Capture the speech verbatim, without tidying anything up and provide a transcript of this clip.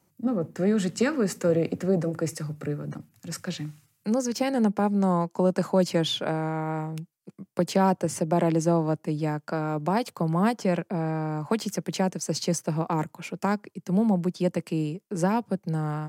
Ну, от, твою життєву історію і твої думки з цього приводу. Розкажи. Ну, звичайно, напевно, коли ти хочеш е- почати себе реалізовувати як батько, матір, е- хочеться почати все з чистого аркушу, так? І тому, мабуть, є такий запит на